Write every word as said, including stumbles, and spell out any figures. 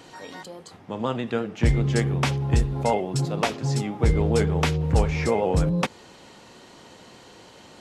that you did. My money don't jiggle jiggle, it folds. I like to see you wiggle wiggle, for sure.